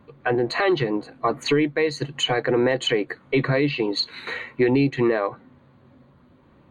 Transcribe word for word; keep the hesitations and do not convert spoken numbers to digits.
and tangent are three basic trigonometric equations you need to know.